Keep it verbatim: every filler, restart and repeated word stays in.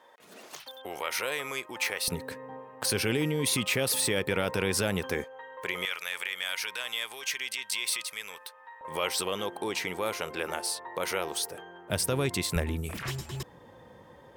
Уважаемый участник, к сожалению, сейчас все операторы заняты. Примерное время ожидания в очереди десять минут. Ваш звонок очень важен для нас. Пожалуйста, оставайтесь на линии.